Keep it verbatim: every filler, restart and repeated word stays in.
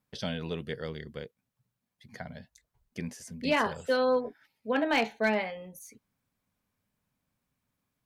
touched on it a little bit earlier, but you can kind of get into some details. Yeah, so one of my friends,